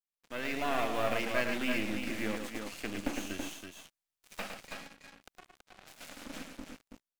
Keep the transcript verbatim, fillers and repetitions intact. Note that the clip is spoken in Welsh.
Mae ei law ar ei ben liw i guddio llyfr.